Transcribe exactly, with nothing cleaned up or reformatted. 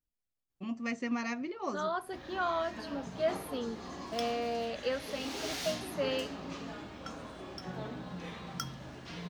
Junto vai ser maravilhoso. Nossa, que ótimo, porque assim, é, eu sempre pensei.